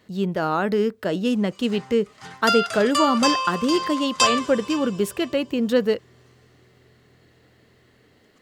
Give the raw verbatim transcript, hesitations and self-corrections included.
இந்த ஆடு கையை நக்கிவிட்டு, அதைக் கழுவாமல் அதே கையைப் பயன்படுத்தி ஒரு பிஸ்கட்டை தின்றது.